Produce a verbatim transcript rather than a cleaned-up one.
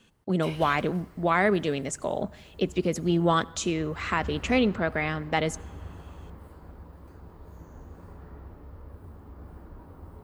you know, why do why are we doing this goal? It's because we want to have a training program that is